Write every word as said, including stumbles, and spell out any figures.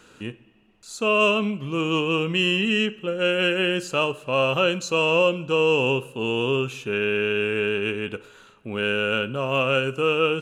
Some gloomy place I'll find some doleful shade, where neither